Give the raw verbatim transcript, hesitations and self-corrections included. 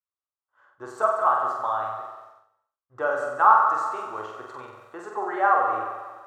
The subconscious mind does not distinguish between physical reality